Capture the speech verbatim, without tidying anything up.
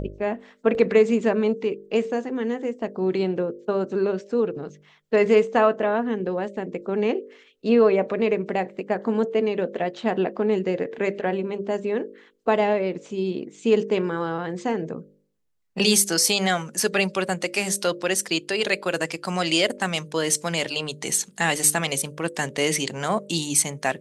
práctica, porque precisamente esta semana se está cubriendo todos los turnos. Entonces he estado trabajando bastante con él y voy a poner en práctica como tener otra charla con él de retroalimentación para ver si, si el tema va avanzando. Listo, sí, no, súper importante que es todo por escrito y recuerda que como líder también puedes poner límites. A veces también es importante decir no y sentar